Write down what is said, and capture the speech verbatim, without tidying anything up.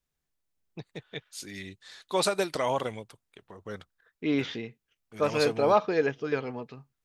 Sí, cosas del trabajo remoto, que pues bueno, Y sí, cosas tenemos del hemos, trabajo y del estudio remoto.